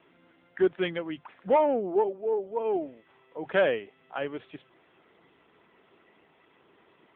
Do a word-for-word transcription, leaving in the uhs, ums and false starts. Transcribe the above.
Good thing that we... Whoa, whoa, whoa, whoa. Okay, I was just...